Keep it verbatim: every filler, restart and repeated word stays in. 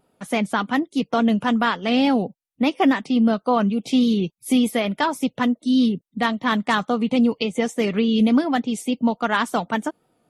หนึ่งแสนสามพัน กีบต่อ หนึ่งพัน บาทแล้วในขณะที่เมื่อก่อนอยู่ที่ สี่แสนเก้าสิบพัน กีบดังทานกล่าวต่อวิทยุเอเชียเสรีในเมื่อวันที่สิบมกราคมสองพัน